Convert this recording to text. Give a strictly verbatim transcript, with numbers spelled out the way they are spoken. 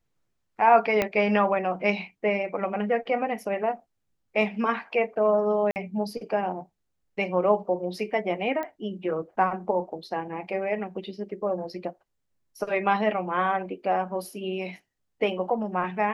Ah, ok, ok, no, bueno, este, por lo menos yo aquí en Venezuela es más que todo, es música de joropo, música llanera, y yo tampoco, o sea, nada que ver, no escucho ese tipo de música. Soy más de románticas, o si es- tengo como más ganas